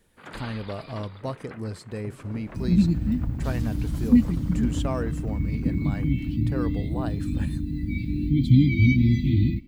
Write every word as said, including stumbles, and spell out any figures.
kind of a, a bucket list day for me. Please try not to feel too sorry for me in my terrible life.